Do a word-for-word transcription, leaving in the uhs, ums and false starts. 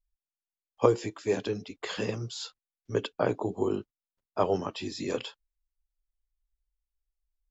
Häufig werden die Cremes mit Alkohol aromatisiert.